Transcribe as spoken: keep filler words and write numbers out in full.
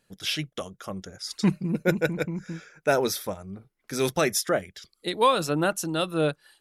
with the sheepdog contest. That was fun because it was played straight. It was, and that's another